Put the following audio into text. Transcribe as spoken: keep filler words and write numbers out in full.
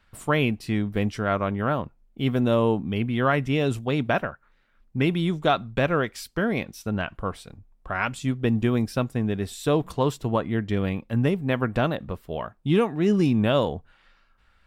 afraid to venture out on your own, even though maybe your idea is way better. Maybe you've got better experience than that person. Perhaps you've been doing something that is so close to what you're doing and they've never done it before. You don't really know.